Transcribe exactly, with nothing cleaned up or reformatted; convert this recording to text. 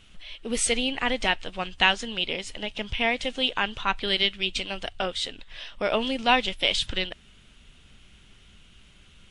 It was sitting at a depth of one thousand meters in a comparatively unpopulated region of the ocean, where only larger fish put in